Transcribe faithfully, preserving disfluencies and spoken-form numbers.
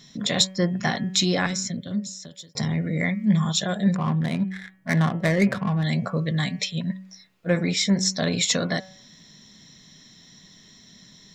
suggested that G I symptoms such as diarrhea, nausea, and vomiting are not very common in COVID nineteen, but a recent study showed that